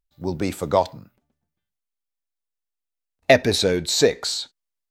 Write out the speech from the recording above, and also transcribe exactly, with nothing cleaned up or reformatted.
will be forgotten. Episode six.